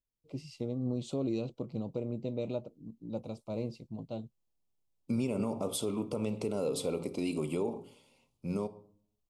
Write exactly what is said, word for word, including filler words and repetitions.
que sí se ven muy sólidas porque no permiten ver la, tra- la transparencia como tal. Mira, no, absolutamente nada. O sea, lo que te digo, yo no.